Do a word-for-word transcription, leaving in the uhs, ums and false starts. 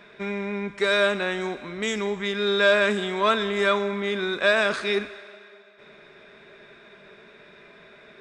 كان يؤمن بالله واليوم الآخر